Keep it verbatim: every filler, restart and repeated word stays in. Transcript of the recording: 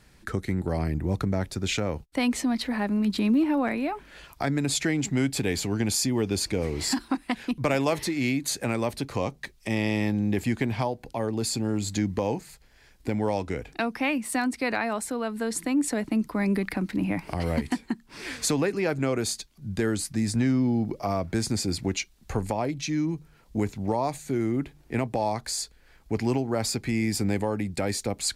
Cooking Grind. Welcome back to the show. Thanks so much for having me, Jamie. How are you? I'm in a strange mood today, so we're going to see where this goes. Right. But I love to eat and I love to cook. And if you can help our listeners do both, then we're all good. Okay, sounds good. I also love those things, so I think we're in good company here. All right. So lately I've noticed there's these new uh, businesses which provide you with raw food in a box with little recipes, and they've already diced up